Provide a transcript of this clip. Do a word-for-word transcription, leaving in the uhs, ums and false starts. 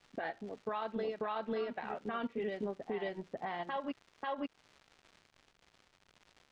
but more broadly, more broadly about non-traditional students and how we how we